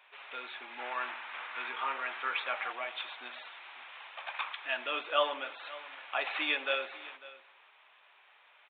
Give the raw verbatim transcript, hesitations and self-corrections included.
those who mourn, those who hunger and thirst after righteousness. And those elements, I see in those